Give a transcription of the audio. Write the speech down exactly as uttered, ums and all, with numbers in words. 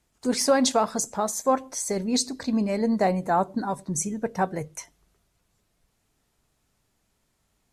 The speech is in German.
Durch so ein schwaches Passwort servierst du Kriminellen deine Daten auf dem Silbertablett.